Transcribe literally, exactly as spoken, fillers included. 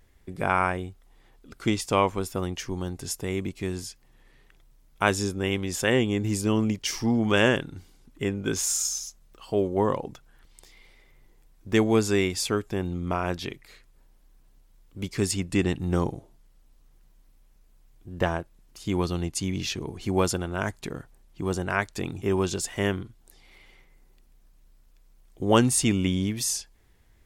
the guy, Kristoff, was telling Truman to stay because, as his name is saying it, he's the only true man in this whole world. There was a certain magic because he didn't know that he was on a T V show. He wasn't an actor. He wasn't acting. It was just him. Once he leaves,